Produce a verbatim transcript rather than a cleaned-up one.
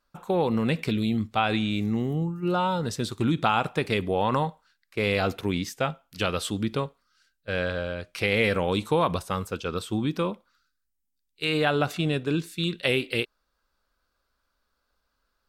non è che lui impari nulla, nel senso che lui parte che è buono, che è altruista già da subito, eh, che è eroico abbastanza già da subito, e alla fine del film è, è